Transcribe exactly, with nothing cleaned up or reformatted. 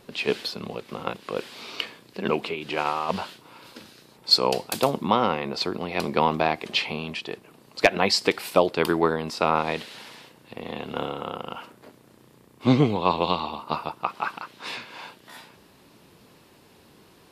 chips and whatnot, but did an okay job. So I don't mind. I certainly haven't gone back and changed it. It's got nice thick felt everywhere inside, and uh,